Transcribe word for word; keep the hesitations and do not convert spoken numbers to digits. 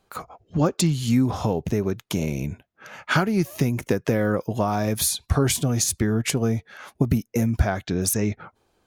what do you hope they would gain? How do you think that their lives, personally, spiritually, would be impacted as they